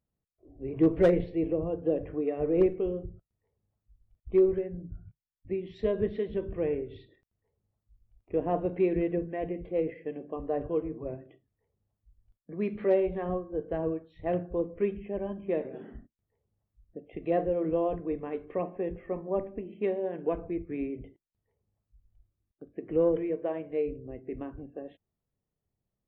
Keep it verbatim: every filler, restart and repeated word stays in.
We do praise Thee, Lord, that we are able, during these services of praise, to have a period of meditation upon Thy holy word. And we pray now that Thou wouldst help both preacher and hearer, that together, O Lord, we might profit from what we hear and what we read, that the glory of Thy name might be manifest.